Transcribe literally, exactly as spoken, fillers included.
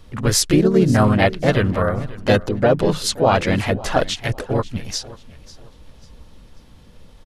It was speedily known at Edinburgh that the rebel squadron had touched at the Orkneys.